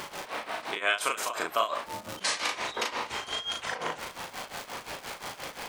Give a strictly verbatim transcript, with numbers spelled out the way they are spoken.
Yeah, that's what I fucking thought.